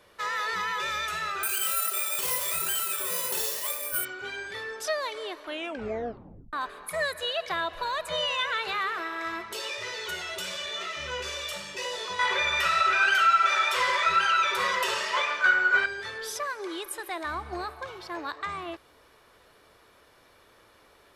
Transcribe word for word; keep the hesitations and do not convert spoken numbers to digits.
这一回我自己找婆家呀，上一次在劳模会上我爱